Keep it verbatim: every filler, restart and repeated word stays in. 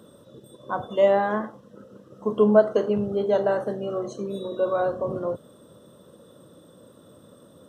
आपल्या कुटुंबात कधी म्हणजे ज्याला असं निरोशी मुलं बाळ कोण नव्हतं